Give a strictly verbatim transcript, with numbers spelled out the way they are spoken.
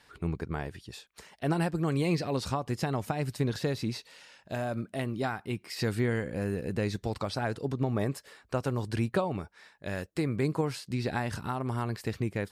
noem ik het maar eventjes. En dan heb ik nog niet eens alles gehad. Dit zijn al vijfentwintig sessies. Um, en ja, ik serveer uh, deze podcast uit op het moment dat er nog drie komen. Uh, Tim Binkhorst, die zijn eigen ademhalingstechniek heeft